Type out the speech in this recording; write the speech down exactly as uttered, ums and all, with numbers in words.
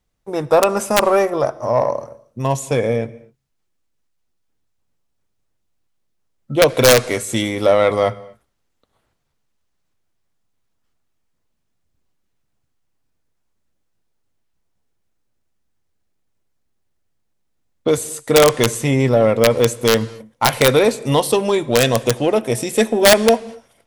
Inventaron esa regla. Oh, no sé. Yo creo que sí, la verdad. Pues creo que sí, la verdad. Este, ajedrez no soy muy bueno, te juro que sí sé jugarlo,